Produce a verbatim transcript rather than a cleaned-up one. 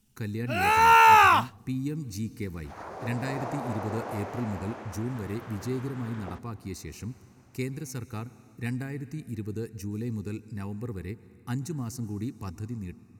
Kalyan P M G K Y രണ്ടായിരത്തി ഇരുപത് April മുതൽ ജൂൺ വരെ വിജയകരമായി നടപ്പാക്കിയ ശേഷം കേന്ദ്ര സർക്കാർ രണ്ടായിരത്തി ഇരുപത് ജൂലൈ മുതൽ നവംബർ വരെ അഞ്ചു മാസം കൂടി പദ്ധതി നീട്ടി